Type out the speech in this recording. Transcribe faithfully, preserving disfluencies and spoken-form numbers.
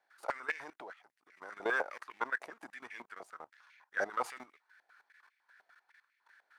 فأنا ليّا hint واحد، يعني أنا ليّا أطلب منّك hint ادّيني hint مثلًا، يعني مثلًا